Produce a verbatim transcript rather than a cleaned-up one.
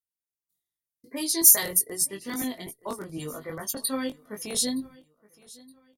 The patient status is determined an overview of their respiratory, perfusion,